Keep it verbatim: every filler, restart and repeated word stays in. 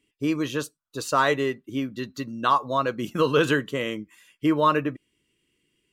He was just decided he did, did not want to be the Lizard King. He wanted to be